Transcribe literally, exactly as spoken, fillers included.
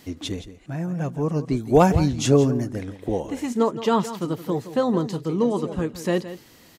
ma è un lavoro di guarigione del cuore. This is not just for the fulfillment of the law, the Pope said.